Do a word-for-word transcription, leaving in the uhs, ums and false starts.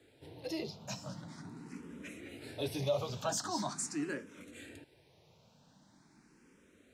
I did. I just didn't know if I was a practice. Schoolmaster, you know.